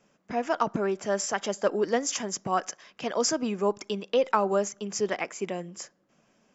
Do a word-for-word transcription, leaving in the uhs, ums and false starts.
Private operators such as the Woodlands Transport can also be roped in eight hours into the accident